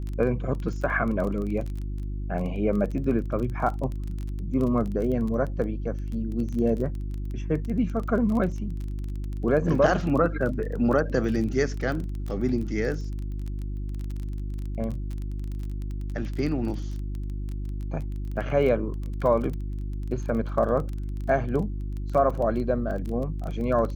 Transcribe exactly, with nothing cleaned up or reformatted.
لازم تحط الصحة من أولوياتك. يعني هي أمّا تدّي للطبيب حقه، ادّي له مبدئيًا مرتب يكفّيه وزيادة، مش هيبتدي يفكّر إن هو يسيب. ولازم أنت عارف برضه مرتب مرتب الامتياز كام؟ طبيب الامتياز كام؟ ألفين ونص. طيب تخيّل طالب لسه متخرّج، أهله صرفوا عليه دم قلبهم عشان يقعد